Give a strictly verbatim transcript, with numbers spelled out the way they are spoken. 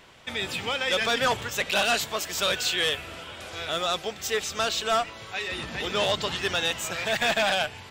Mais tu vois là, il a pas aimé en plus avec la rage, je pense que ça aurait tué. Ouais. Un, un bon petit F-smash là, aïe, aïe, aïe, on aurait entendu des manettes. Ouais.